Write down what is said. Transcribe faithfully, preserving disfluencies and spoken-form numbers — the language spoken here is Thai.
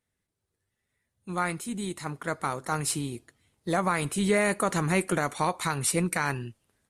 ไวน์ที่ดีทำกระเป๋าตังค์ฉีกและไวน์ที่แย่ก็ทำให้กระเพาะพังเช่นกัน